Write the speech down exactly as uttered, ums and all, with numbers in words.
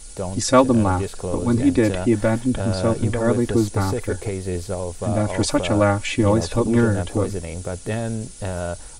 He seldom laughed, but when he did, he abandoned himself entirely to his laughter. And after such a laugh, she always felt nearer to him. But then,